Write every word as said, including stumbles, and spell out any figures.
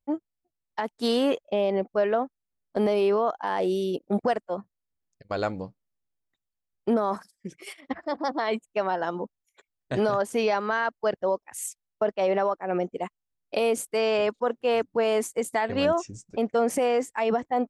Mm, Aquí en el pueblo donde vivo hay un puerto. Malambo. No, ay, qué malambo. No, se llama Puerto Bocas, porque hay una boca, no mentira. Este, porque pues está el Qué mal río, chiste. entonces hay bastante